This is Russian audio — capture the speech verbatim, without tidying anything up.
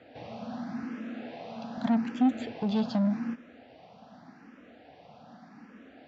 Про птиц детям.